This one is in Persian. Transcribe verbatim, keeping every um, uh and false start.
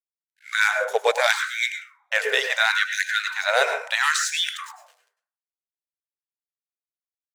خب با توجه به این حرفه‌ای که دارن یا بک‌گراندی که دارن they are senior